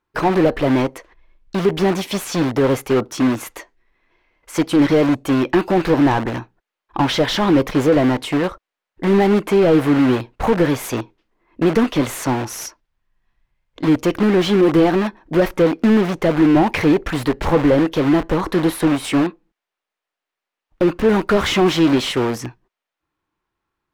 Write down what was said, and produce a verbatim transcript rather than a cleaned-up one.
Grand de la planète, il est bien difficile de rester optimiste. C'est une réalité incontournable. En cherchant à maîtriser la nature, l'humanité a évolué, progressé. Mais dans quel sens ? Les technologies modernes doivent-elles inévitablement créer plus de problèmes qu'elles n'apportent de solutions ? On peut encore changer les choses.